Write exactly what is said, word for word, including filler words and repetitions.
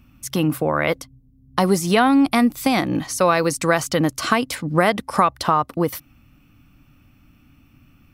asking for it. I was young and thin, so I was dressed in a tight red crop top with